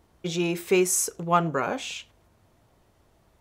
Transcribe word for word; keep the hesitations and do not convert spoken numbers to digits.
Face one brush.